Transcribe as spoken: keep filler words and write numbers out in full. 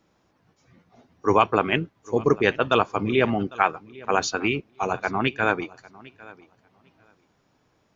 Probablement fou propietat de la família Montcada, que la cedí a la canònica de Vic.